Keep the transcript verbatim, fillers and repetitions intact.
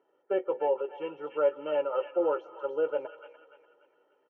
despicable that gingerbread men are forced to live in